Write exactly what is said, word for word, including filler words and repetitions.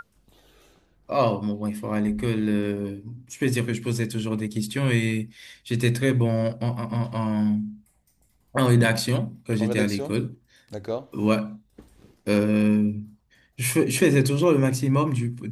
Oh, mon bon, fort à l'école, euh, je peux dire que je posais toujours des questions et j'étais très bon en, en, en, en en rédaction quand En j'étais à rédaction? l'école. D'accord. Ouais. Euh, je, fais- je faisais toujours le maximum du,